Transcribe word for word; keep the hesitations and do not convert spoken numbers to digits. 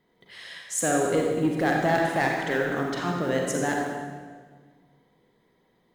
So it, you've got that factor on top of it, so that